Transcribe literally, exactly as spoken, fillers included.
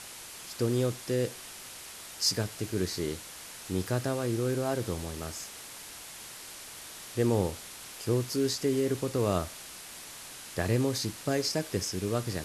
人によって違ってくるし、見方はいろいろあると思います。でも共通して言えることは、誰も失敗したくてするわけじゃ